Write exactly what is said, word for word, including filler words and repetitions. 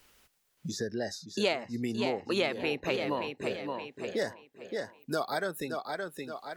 You said less. You said yeah. You mean yeah. more? Yeah, yeah. Being paid yeah. more. Paid, paid, yeah. more. Paid, yeah. Paid, yeah. Yeah. No, I don't think. No, I don't think. No, I don't